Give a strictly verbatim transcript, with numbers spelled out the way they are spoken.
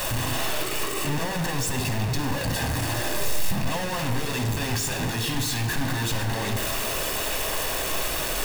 more things they can do it. No one really thinks that the Houston Cougars are going